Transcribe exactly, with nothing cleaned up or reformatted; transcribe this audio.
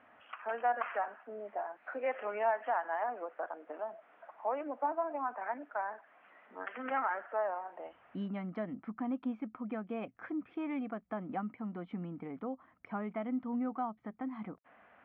별다르지 않습니다. 크게 동요하지 않아요, 이곳 사람들은. 거의 뭐 평상생활 다 하니까 뭐 신경 안 써요. 네. 이 년 전 북한의 기습 포격에 큰 피해를 입었던 연평도 주민들도 별다른 동요가 없었던 하루.